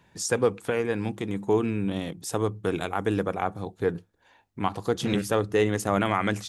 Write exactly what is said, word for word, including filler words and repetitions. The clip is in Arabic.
السبب فعلا ممكن يكون بسبب الالعاب اللي بلعبها وكده. ما اعتقدش ان في مم. سبب تاني مثلا، وانا ما عملتش